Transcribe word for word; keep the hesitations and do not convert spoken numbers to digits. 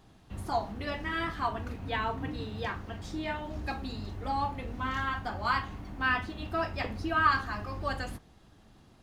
สองเดือนหน้าค่ะวันหยุดยาวพอดีอยากมาเที่ยวกระบี่อีกรอบนึงมากแต่ว่ามาที่นี่ก็อย่างที่ว่าค่ะก็กลัวจะ